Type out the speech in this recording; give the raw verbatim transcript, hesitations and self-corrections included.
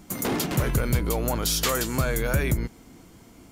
Make a nigga wanna straight make hate me.